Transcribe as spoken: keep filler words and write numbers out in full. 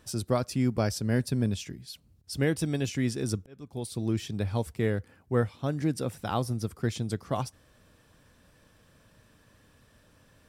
This is brought to you by Samaritan Ministries. Samaritan Ministries is a biblical solution to healthcare where hundreds of thousands of Christians across